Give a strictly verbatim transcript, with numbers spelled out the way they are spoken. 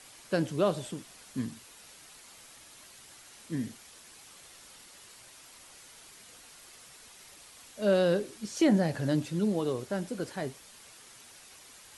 但主要是素，嗯嗯。呃，现在可能全中国都有，但这个菜